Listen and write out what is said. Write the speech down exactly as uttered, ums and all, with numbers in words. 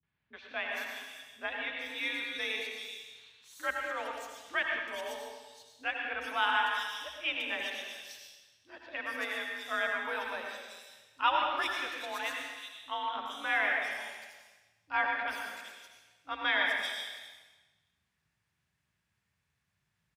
understand that you can use the scriptural principles that could apply to any nation that's ever been or ever will be. I want to preach this morning on America, our country, America.